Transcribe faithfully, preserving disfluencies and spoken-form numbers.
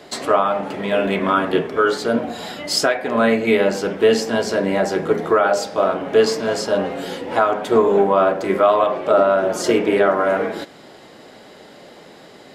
Strong, community-minded person. Secondly, he has a business and he has a good grasp on business and how to uh, develop uh, C B R M.